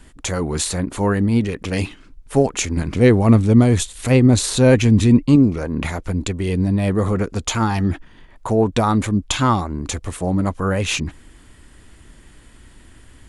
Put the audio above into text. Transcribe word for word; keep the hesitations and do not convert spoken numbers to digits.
Joe was sent for immediately. Fortunately, one of the most famous surgeons in England happened to be in the neighbourhood at the time, called down from town to perform an operation.